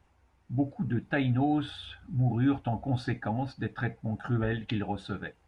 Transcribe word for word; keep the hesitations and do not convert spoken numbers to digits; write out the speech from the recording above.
Beaucoup de Taínos moururent en conséquence des traitements cruels qu'ils recevaient.